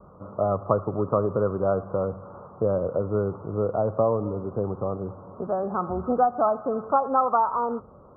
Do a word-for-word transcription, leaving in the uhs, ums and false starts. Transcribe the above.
Uh, play football, we try to get better every day. So, yeah, as a, as a A F L and as a team, we're trying to. You're very humble. Congratulations, Clayton Oliver and